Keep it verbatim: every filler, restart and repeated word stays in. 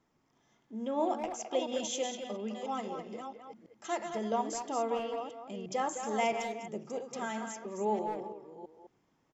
No explanation required. Cut the long story and just let the good times roll.